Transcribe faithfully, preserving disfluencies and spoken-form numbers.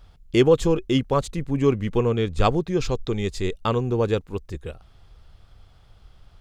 এ বছর এই পাঁচটি পুজোর বিপণনের যাবতীয় স্বত্ব নিয়েছে আনন্দবাজার পত্রিকা